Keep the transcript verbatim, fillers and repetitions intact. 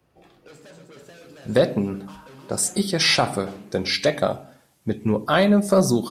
Wetten, dass ich es schaffe, den Stecker mit nur einem Versuch